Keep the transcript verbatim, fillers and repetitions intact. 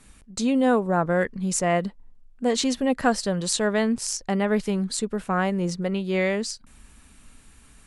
"Do you know, Robert," he said, "that she's been accustomed to servants and everything superfine these many years?"